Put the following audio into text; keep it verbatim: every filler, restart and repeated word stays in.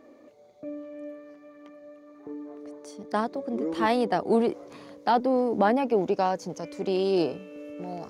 그치. 나도 근데 다행이다. 우리 나도 만약에 우리가 진짜 둘이 뭐